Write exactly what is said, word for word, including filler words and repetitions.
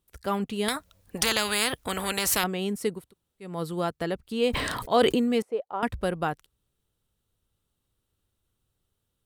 काउंटियाँ Delaware. उन्होंने सामीन से गुफ्तगू के मौज़ूआत तलब किए और इनमें से आठ पर बात की।